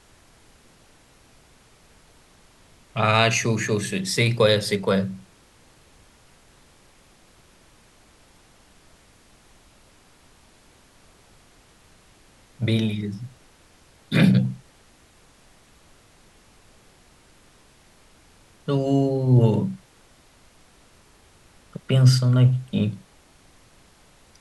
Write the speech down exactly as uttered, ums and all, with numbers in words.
Ah, show, show, sei sei qual é, sei qual é. Beleza. Tô, tô pensando aqui.